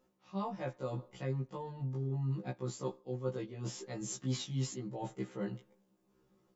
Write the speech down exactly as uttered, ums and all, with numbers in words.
How have the plankton boom episode over the years and species evolved different?